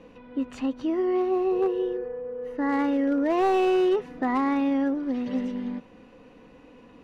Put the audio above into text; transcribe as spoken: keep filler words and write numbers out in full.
You take your aim, fire away, fire away.